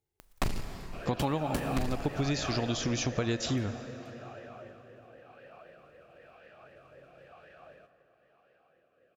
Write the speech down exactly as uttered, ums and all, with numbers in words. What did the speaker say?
Quand on leur on a proposé ce genre de solution palliative,